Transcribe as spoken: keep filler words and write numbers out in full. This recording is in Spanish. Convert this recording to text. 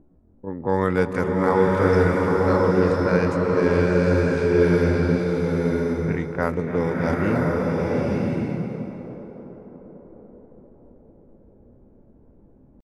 Con, con el Eternauta, el protagonista este Ricardo Darín.